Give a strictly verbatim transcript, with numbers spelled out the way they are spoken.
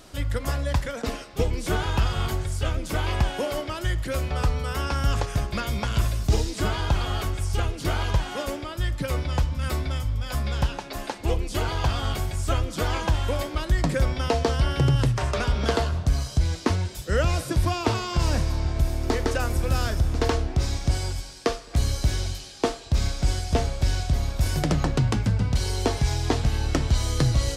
Little my little boom drop, sun drop. Oh my little mama, mama, boom drop, sun drop. Oh my little mama, mama, mama, boom drop, sun drop. Oh my little mama, mama. Rastafari, give thanks for life.